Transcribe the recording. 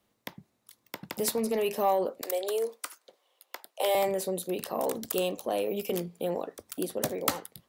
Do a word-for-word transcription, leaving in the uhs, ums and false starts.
this one's going to be called Menu, and this one's going to be called Gameplay, or you can name what, use whatever you want.